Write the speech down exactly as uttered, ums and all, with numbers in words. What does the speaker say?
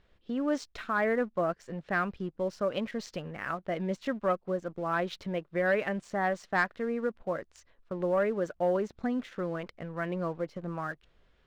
He was tired of books and found people so interesting now that Mister Brooke was obliged to make very unsatisfactory reports, for Laurie was always playing truant and running over to the market.